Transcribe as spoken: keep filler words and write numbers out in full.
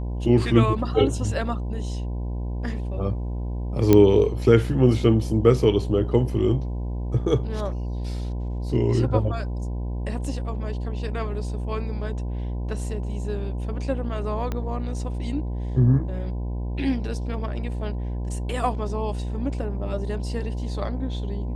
So schlimm Genau, ist mach es alles, was halt. er macht, nicht. Einfach. Ja. Also, vielleicht fühlt man sich dann ein bisschen besser oder ist mehr confident. Ja. So, Ich habe auch ja. mal, er hat sich auch mal, ich kann mich erinnern, weil du hast ja vorhin gemeint, dass ja diese Vermittlerin mal sauer geworden ist auf ihn. Mhm. Ähm, da ist mir auch mal eingefallen, dass er auch mal sauer auf die Vermittlerin war. Also die haben sich ja richtig so angeschrien.